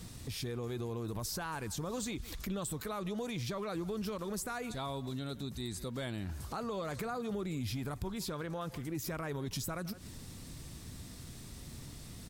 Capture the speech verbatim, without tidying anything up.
Lo vedo, lo vedo passare, insomma così. Il nostro Claudio Morici. Ciao Claudio, buongiorno, come stai? Ciao, buongiorno a tutti, sto bene. Allora, Claudio Morici, tra pochissimo avremo anche Cristian Raimo che ci sta raggiungendo.